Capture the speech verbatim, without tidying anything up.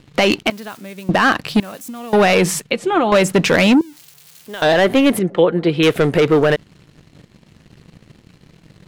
they ended up moving back. You know, it's not always it's not always the dream. No, and I think it's important to hear from people when it